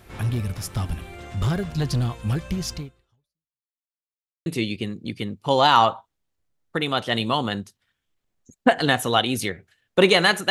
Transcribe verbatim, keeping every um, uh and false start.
അംഗീകൃത സ്ഥാപനം Bharat Lajna multi state. You can you can pull out pretty much any moment, and that's a lot easier. But again, that's